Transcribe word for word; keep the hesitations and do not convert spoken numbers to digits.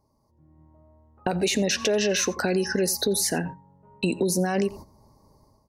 abyśmy szczerze szukali Chrystusa i uznali